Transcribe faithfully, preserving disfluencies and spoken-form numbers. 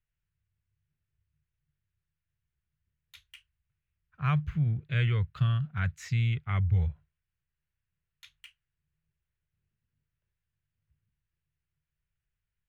Ápù ẹyọ kan àti àbọ̀.